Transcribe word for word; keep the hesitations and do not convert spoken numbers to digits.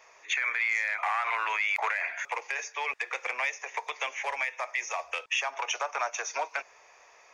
decembrie anului curent. Protestul de către noi este făcut în formă etapizată și am procedat în acest mod pentru